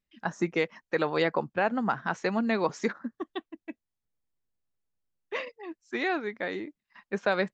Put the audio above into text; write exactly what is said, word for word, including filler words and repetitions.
Así que te lo voy a comprar nomás, hacemos negocio. Sí, así que ahí esa vez